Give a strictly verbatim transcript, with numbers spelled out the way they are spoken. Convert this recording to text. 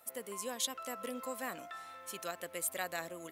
Stă de ziua Șaptea Brâncoveanu, situată pe strada Râul